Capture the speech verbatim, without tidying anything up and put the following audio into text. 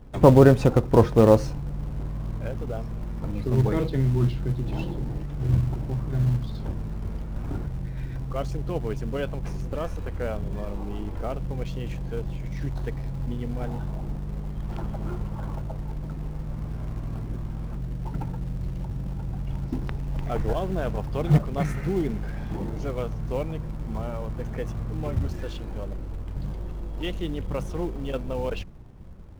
Поборемся, как в прошлый раз. Это да. Что вы картинг больше хотите, что картинг топовый, тем более там трасса такая, ну, и карта помощнее, что-то чуть-чуть так минимально. А главное, во вторник у нас дуинг. Уже во вторник, вот так сказать, могу стать чемпионом. Если не просру ни одного очка.